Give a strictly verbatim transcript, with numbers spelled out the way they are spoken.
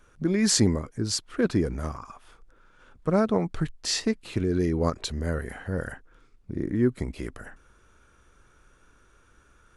Bellissima is pretty enough, but I don't particularly want to marry her. You can keep her."